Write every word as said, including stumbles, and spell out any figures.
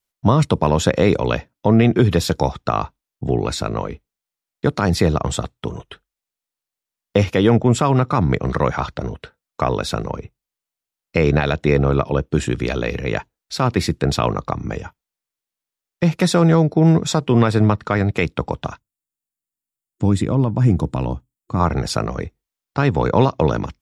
Maastopalo se ei ole, on niin yhdessä kohtaa, Vulle sanoi. Jotain siellä on sattunut. Ehkä jonkun saunakammi on roihahtanut, Kalle sanoi. Ei näillä tienoilla ole pysyviä leirejä, saati sitten saunakammeja. Ehkä se on jonkun satunnaisen matkaajan keittokota. Voisi olla vahinkopalo, Kaarne sanoi, tai voi olla olematta.